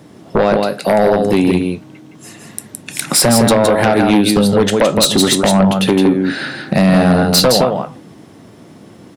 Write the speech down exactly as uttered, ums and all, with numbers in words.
what all of the sounds are, how to use them, which buttons to respond to, and so on.